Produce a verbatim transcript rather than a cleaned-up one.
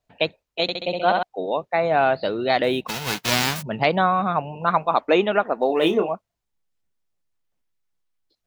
cái cái cái cái kết của cái ờ, sự ra đi của người cha, mình thấy nó không nó không có hợp lý, nó rất là vô lý luôn á.